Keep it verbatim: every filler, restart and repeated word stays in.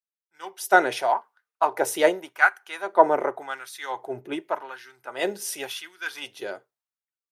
No obstant això, el que s'hi ha indicat queda com a recomanació a complir per l'Ajuntament si així ho desitja.